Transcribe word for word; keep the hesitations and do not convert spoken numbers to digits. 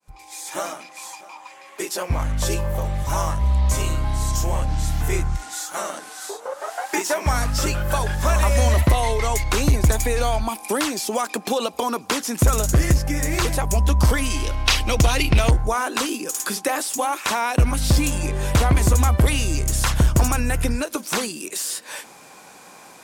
Huh. Bitch, I'm on G for hundreds, teens, twenties, fifties, hundreds. Bitch, I'm on G for hundreds. I want a photo Benz that fit all my friends, so I can pull up on a bitch and tell her, bitch, get in. Bitch, I want the crib. Nobody know where I live, cause that's why I hide on my shit. Diamonds on my wrist, on my neck another wrist.